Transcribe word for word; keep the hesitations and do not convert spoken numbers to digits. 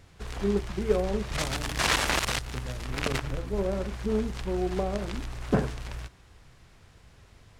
You must be on time, because I was never out of control, man.